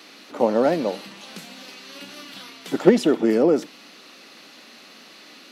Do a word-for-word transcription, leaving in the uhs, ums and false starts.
corner angle. The creaser wheel is